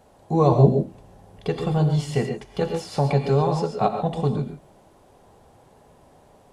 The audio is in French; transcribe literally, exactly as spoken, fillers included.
Oaro, quatre-vingt-dix-sept quatre cent quatorze à Entre-deux.